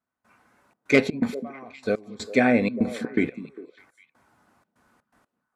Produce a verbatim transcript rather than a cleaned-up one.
Getting faster was gaining freedom.